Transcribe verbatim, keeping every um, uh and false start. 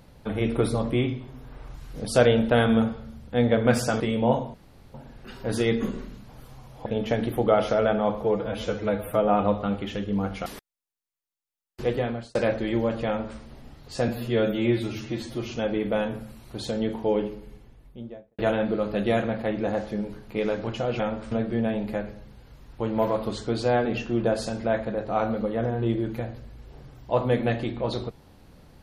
hétköznapi, szerintem engem messze téma, ezért ha nincsen kifogása ellen, akkor esetleg felállhatnánk is egy imádság. Kegyelmes, szerető jó Atyánk, Szent Fiad Jézus Krisztus nevében köszönjük, hogy ingyen jelenből a Te gyermekeid lehetünk. Kérlek, bocsássánk meg bűneinket, hogy magadhoz közel, és küld el szent lelkedet, áld meg a jelenlévőket, add meg nekik azokat